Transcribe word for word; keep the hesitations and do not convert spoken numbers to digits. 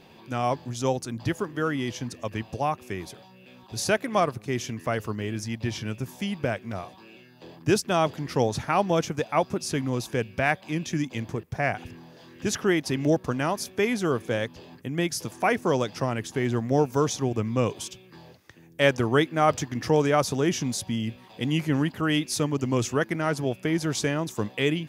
knob results in different variations of a block phaser. The second modification Pfeiffer made is the addition of the feedback knob. This knob controls how much of the output signal is fed back into the input path. This creates a more pronounced phaser effect and makes the Pfeiffer Electronics phaser more versatile than most. Add the rate knob to control the oscillation speed, and you can recreate some of the most recognizable phaser sounds from Eddy